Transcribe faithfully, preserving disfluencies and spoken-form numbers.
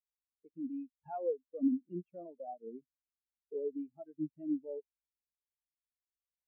It can be powered from an internal battery or the one hundred ten volt